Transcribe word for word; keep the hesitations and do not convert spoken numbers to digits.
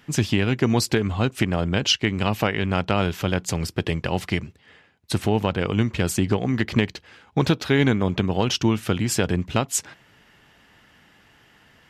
Der zwanzigjährige musste im Halbfinalmatch gegen Rafael Nadal verletzungsbedingt aufgeben. Zuvor war der Olympiasieger umgeknickt. Unter Tränen und im Rollstuhl verließ er den Platz.